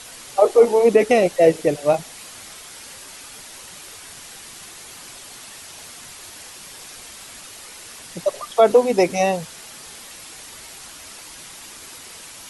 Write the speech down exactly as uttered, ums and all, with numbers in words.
और कोई मूवी देखे हैं क्या इसके अलावा? मतलब पुष्पा टू भी देखे हैं?